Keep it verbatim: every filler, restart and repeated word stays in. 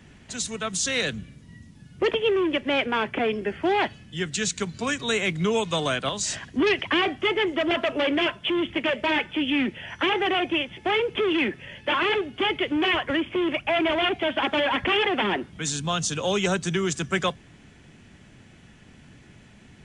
Just what I'm saying. What do you mean you've met my kind before? You've just completely ignored the letters. Look, I didn't deliberately not choose to get back to you. I've already explained to you that I did not receive any letters about a caravan. Missus Manson, all you had to do was to pick up